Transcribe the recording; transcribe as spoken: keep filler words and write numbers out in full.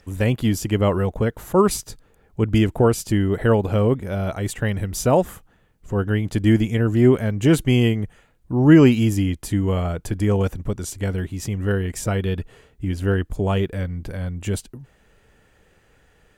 thank yous to give out real quick. First would be, of course, to Harold Hogue, uh, Ice Train himself, for agreeing to do the interview and just being really easy to uh, to deal with and put this together. He seemed very excited. He was very polite and and just